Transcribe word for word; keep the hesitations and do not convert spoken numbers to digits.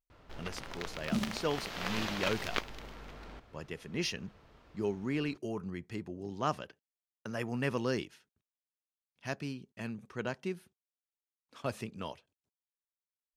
Unless, of course, they are themselves mediocre. By definition, your really ordinary people will love it, and they will never leave. Happy and productive? I think not.